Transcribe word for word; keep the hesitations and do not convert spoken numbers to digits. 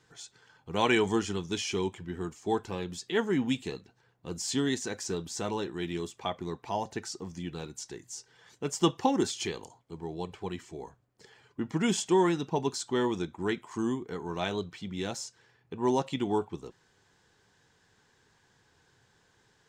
An audio version of this show can be heard four times every weekend on Sirius X M Satellite Radio's popular Politics of the United States. That's the POTUS channel, number one twenty-four. We produce Story in the Public Square with a great crew at Rhode Island P B S, and we're lucky to work with them.